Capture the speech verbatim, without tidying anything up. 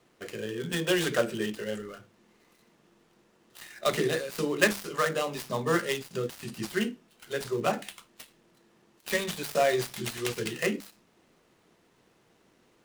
Okay, there is a calculator everywhere. Okay, so let's write down this number, eight point five three. Let's go back. Change the size to zero point three eight.